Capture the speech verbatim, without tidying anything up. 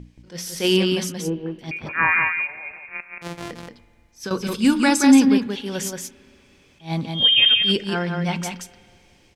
the same mistake and so if you resonate with Kayla's and, and be our next